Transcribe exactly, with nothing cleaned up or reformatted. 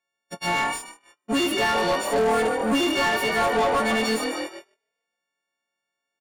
We gotta look forward, we gotta figure out what we're gonna do.